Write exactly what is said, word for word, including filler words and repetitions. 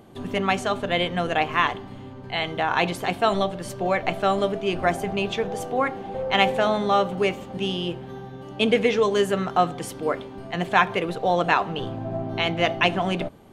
within myself that I didn't know that I had. And uh, I just, I fell in love with the sport. I fell in love with the aggressive nature of the sport. And I fell in love with the individualism of the sport and the fact that it was all about me and that I can only